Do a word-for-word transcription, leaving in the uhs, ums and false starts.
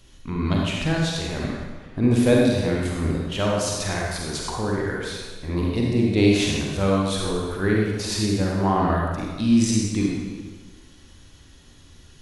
much attached to him, and defended him from the jealous attacks of his courtiers and the indignation of those who were grieved to see their monarch the easy dupe